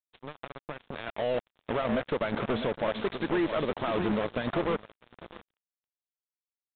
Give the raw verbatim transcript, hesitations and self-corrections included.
all around Metro Vancouver so far. Six degrees out of the clouds in North Vancouver.